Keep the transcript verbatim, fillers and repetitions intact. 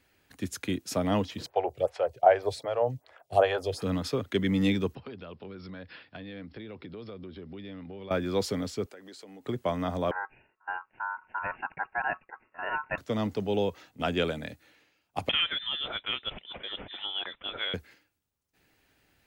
prakticky sa naučiť spolupracovať aj so Smerom, ale je zo es en es. Keby mi niekto povedal, povedzme, ja neviem, tri roky dozadu, že budem vo vláde z es en es, tak by som mu klipal na hlavu. To nám to bolo nadelené. A